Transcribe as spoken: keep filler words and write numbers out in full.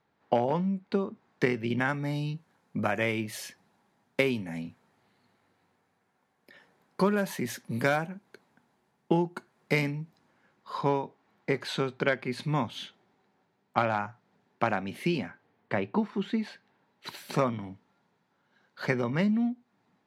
Onto te dinamei bareis einai. Kolasis gar uk en ho exotrakismos, ala paramithia, kai kufusis phthonu, gedomenu